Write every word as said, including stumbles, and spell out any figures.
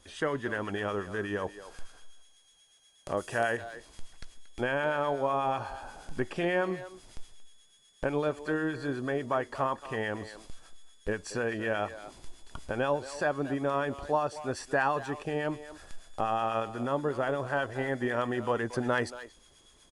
showed you them in the other video. Okay. Now, uh, the cam and lifters is made by Comp Cams. It's a uh, an L seventy-nine Plus Nostalgia Cam. Uh, the numbers I don't have handy on me, but it's a nice